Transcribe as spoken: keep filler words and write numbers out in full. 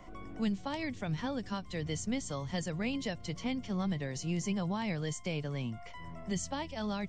When fired from helicopter, this missile has a range up to ten kilometers using a wireless data link. The Spike L R